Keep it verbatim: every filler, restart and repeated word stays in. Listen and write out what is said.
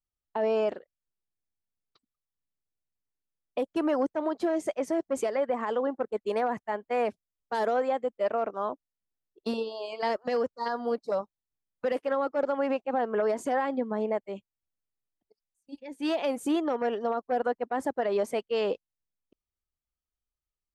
A ver, es que me gustan mucho es- esos especiales de Halloween porque tiene bastantes parodias de terror, ¿no? Y la- me gustaba mucho. Pero es que no me acuerdo muy bien qué pasa, me lo voy a hacer años, imagínate. Sí, en sí, en sí no me, no me acuerdo qué pasa, pero yo sé que